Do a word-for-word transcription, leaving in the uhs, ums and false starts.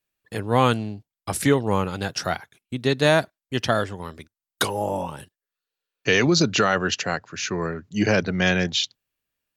and run a field run on that track. You did that, your tires were going to be gone. It was a driver's track for sure. You had to manage